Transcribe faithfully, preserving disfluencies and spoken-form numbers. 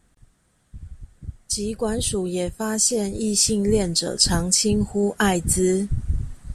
疾管署也发现异性恋者常轻忽艾滋